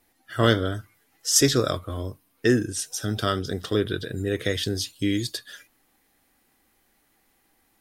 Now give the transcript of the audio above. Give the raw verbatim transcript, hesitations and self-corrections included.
However, cetyl alcohol is sometimes included in medications used